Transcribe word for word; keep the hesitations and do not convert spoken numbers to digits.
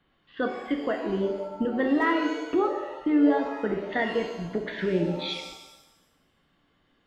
Subsequently, novelized both serials for the Target Books range.